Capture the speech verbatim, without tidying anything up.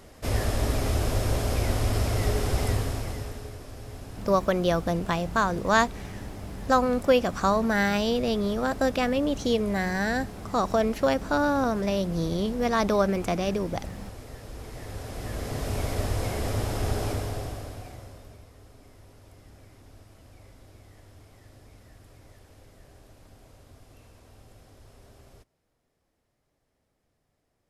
ตัวคนเดียวเกินไปเปล่าหรือว่าลองคุยกับเขาไหมอะไรอย่างนี้ว่าเออแกไม่มีทีมนะขอคนช่วยเพิ่มอะไรอย่างนี้เวลาโดนมันจะได้ดูแบบ